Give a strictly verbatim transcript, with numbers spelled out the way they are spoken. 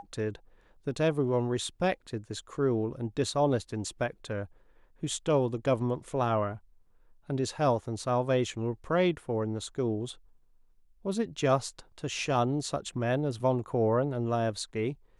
that everyone respected this cruel and dishonest inspector who stole the government flour, and his health and salvation were prayed for in the schools. Was it just to shun such men as Von Koren and Laevsky,